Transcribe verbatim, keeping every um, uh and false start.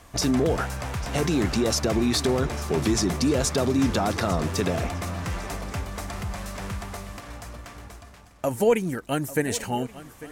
and more. Head to your D S W store or visit D S W dot com today. Avoiding your unfinished home